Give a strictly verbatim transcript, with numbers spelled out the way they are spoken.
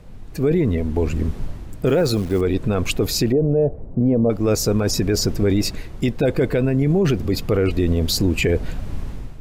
творением Божьим. Разум говорит нам, что Вселенная не могла сама себя сотворить, и так как она не может быть порождением случая,